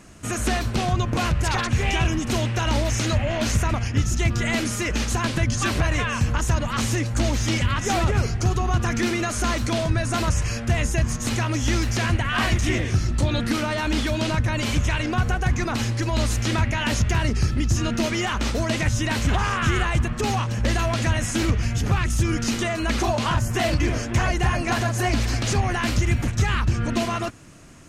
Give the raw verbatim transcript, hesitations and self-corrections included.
先方のバッターギャルにとったら星の王子様一撃 エムシー 三滴ジュペリ朝の熱いコーヒー味わう言葉巧みな最高目覚まし伝説つかむゆうちゃんだ兄貴この暗闇世の中に怒り瞬く間雲の隙間から光道の扉俺が開く開いたドア枝分かれする被爆する危険な高圧電流階段型前期超乱切りピカ言葉の